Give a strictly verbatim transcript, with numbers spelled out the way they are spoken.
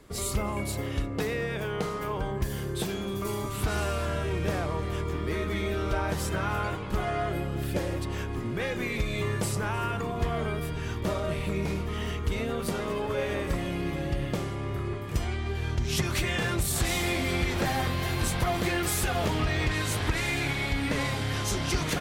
Slots their own to find out that maybe life's not perfect, but maybe it's not worth what he gives away. You can see that this broken soul is bleeding, so you can